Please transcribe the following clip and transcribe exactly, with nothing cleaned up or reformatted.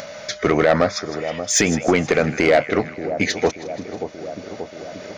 programas se encuentran teatro, exposición